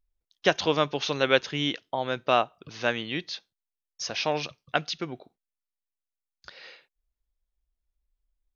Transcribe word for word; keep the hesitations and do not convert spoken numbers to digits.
quatre-vingts pour cent de la batterie en même pas vingt minutes, ça change un petit peu beaucoup.